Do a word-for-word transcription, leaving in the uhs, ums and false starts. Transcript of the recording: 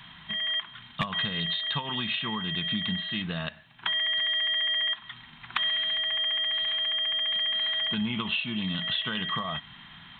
Okay, it's totally shorted, if you can see that. The needle's shooting it straight across.